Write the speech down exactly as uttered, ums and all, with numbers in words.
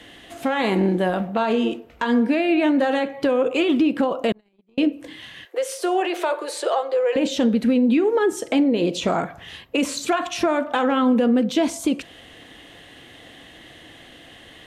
Friend by Hungarian director Ildikó Eneidi, the story focuses on the relation between humans and nature. It's structured around a majestic